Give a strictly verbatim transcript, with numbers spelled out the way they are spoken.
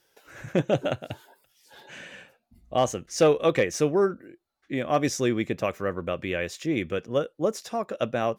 Awesome. So, okay. So we're, you know, obviously we could talk forever about B I S G, but let, let's talk about